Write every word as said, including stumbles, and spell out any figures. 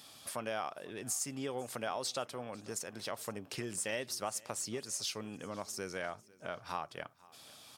Von der Inszenierung, von der Ausstattung und letztendlich auch von dem Kill selbst, was passiert, ist es schon immer noch sehr, sehr äh, hart, ja.